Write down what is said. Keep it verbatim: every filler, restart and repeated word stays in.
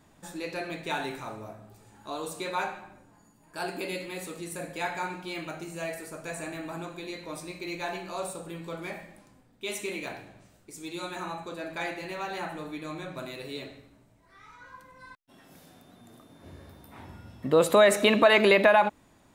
उस लेटर में क्या लिखा हुआ है। और उसके बाद कल के डेट में सुरजीत सर क्या काम किए हैं बत्तीस हज़ार एक सौ सत्ताईस अन्य बहनों के लिए काउंसलिंग के रिगार्डिंग और सुप्रीम कोर्ट में केस के रिगार्डिंग, इस वीडियो में हम आपको जानकारी देने वाले हैं। आप लोग वीडियो में बने रहिए। दोस्तों स्क्रीन पर एक लेटर आप